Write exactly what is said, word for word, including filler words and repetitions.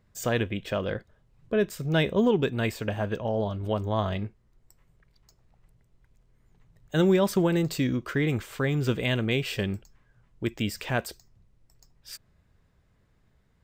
side of each other, but it's a, ni a little bit nicer to have it all on one line. And then we also went into creating frames of animation with these cats.